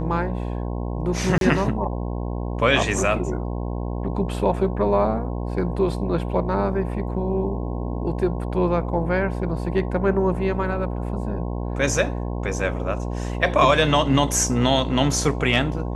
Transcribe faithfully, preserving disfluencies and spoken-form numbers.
mais do que o dia normal. Pois, ah, exato. Porque, porque o pessoal foi para lá, sentou-se na esplanada e ficou o tempo todo à conversa e não sei o que, que também não havia mais nada para fazer. Pois é, pois é, é verdade. Epá, olha, não, não, te, não, não me surpreende